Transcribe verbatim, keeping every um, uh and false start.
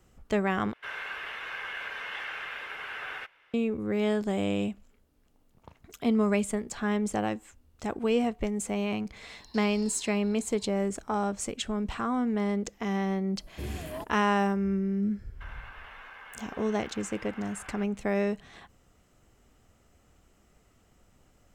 the realm. Really, in more recent times that I've that we have been seeing mainstream messages of sexual empowerment and um, yeah, all that juicy goodness coming through.